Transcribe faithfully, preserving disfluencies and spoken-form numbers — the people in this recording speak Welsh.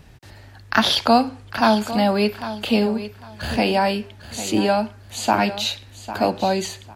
Allgo, Clawddnewydd, Cyw, Chaeau, Suo, Saets, Cowbois.